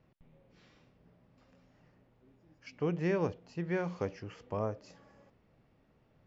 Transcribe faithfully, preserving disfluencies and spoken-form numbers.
что делать тебя хочу спать